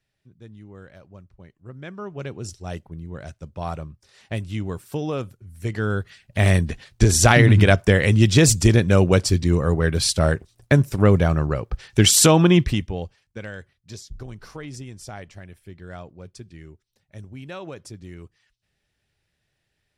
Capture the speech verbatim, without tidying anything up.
than you were at one point. Remember what it was like when you were at the bottom and you were full of vigor and desire mm-hmm. to get up there, and you just didn't know what to do or where to start, and throw down a rope. There's so many people that are just going crazy inside trying to figure out what to do, and we know what to do.